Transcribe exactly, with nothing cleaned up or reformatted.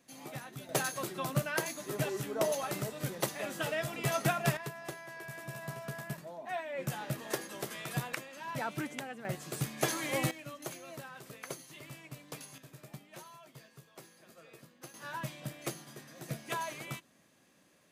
앞으로 지나가지 말지.